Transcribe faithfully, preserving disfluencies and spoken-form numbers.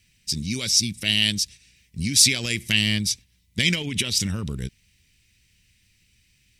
and U S C fans and U C L A fans, they know who Justin Herbert is.